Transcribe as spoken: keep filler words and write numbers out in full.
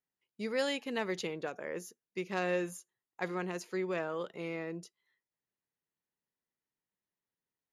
you really can never change others because everyone has free will, and